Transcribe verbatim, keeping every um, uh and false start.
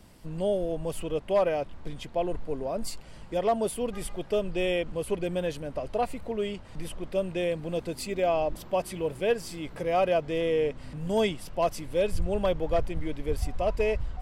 nouă măsurătoare a principalor poluanți, iar la măsuri discutăm de măsuri de management al traficului, discutăm de îmbunătățirea spațiilor verzi, crearea de noi spații verzi, mult mai bogate în biodiversitate.